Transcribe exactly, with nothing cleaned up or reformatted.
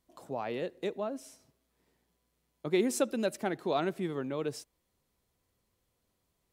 quiet it was. Okay, here's something that's kind of cool. I don't know if you've ever noticed